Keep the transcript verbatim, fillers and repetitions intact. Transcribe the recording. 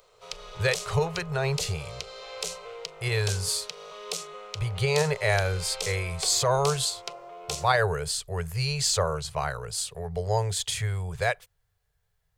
that COVID nineteen is began as a SARS virus, or the SARS virus, or belongs to that